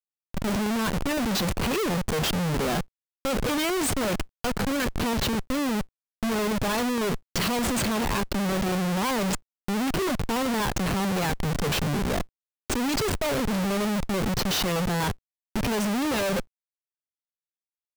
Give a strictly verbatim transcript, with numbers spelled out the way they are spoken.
because we're not here to just hate on social media. It, it is like a current culture thing where the Bible tells us how to act in our daily lives, and we can apply that to how we act on social media. So we just felt it was really important to share that, because we know that